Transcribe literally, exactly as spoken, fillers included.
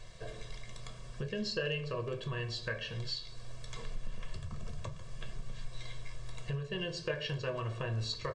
Within settings, I'll go to my inspections. And within inspections, I want to find the structure